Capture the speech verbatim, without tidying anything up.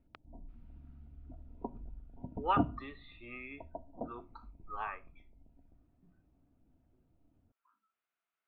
What does she look like?